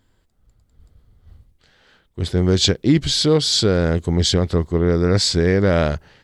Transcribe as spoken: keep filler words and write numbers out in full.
Questo invece Ipsos, eh, commissionato al Corriere della Sera,